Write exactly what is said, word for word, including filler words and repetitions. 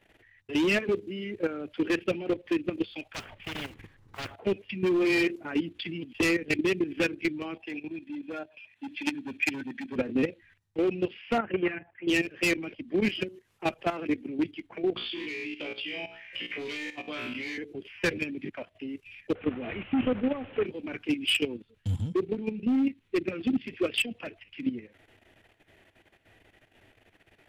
Rien ne dit euh, tout récemment le président de son parti a continué à utiliser les mêmes arguments que Nkurunziza utilise depuis le début de l'année. On ne sent rien, rien réellement qui bouge, à part les bruits qui courent sur les situations qui pourraient avoir lieu au sein même du parti au pouvoir. Ici, je dois faire remarquer une chose. Mm-hmm. Le Burundi est dans une situation particulière.